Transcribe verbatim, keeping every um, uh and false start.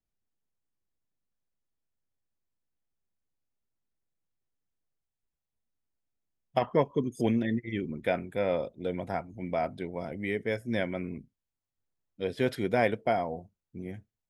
ครับก็คุ้นๆไอ้นี่อยู่เหมือนกันก็เลยมาถามคุณบาสดูว่า วี เอฟ เอส เอสเนี่ยมันเออเชื่อถือได้หรือเปล่าอย่างเงี้ย